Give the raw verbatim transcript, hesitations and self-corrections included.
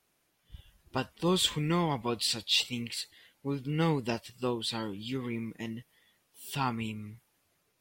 But those who know about such things will know that those are Urim and Thummim.